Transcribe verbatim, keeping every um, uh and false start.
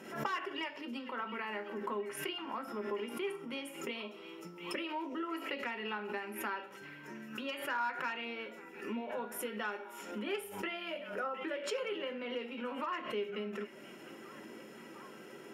patrulea clip din colaborarea cu Coke Stream. O să vă povestesc despre primul blues pe care l-am dansat, piesa care m-a obsedat, despre uh, plăcerile mele vinovate pentru